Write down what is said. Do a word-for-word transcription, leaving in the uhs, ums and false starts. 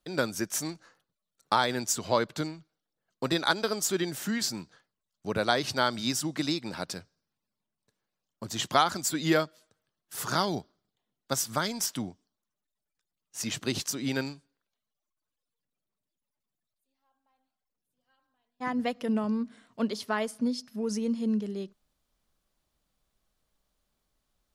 Kindern sitzen, einen zu Häupten und den anderen zu den Füßen, wo der Leichnam Jesu gelegen hatte. Und sie sprachen zu ihr: Frau, was weinst du? Sie spricht zu ihnen: Sie haben meinen Herrn weggenommen, und ich weiß nicht, wo sie ihn hingelegt haben.